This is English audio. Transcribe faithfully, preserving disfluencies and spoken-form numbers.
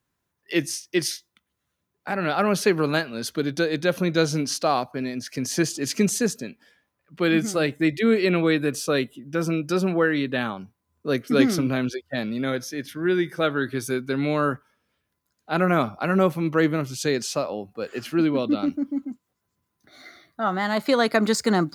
it's it's I don't know. I don't want to say relentless, but it it definitely doesn't stop, and it's consistent. It's consistent, but it's mm-hmm. like they do it in a way that's like doesn't doesn't wear you down. Like mm-hmm. like sometimes it can. You know, it's it's really clever because they're, they're more. I don't know. I don't know if I'm brave enough to say it's subtle, but it's really well done. Oh man, I feel like I'm just gonna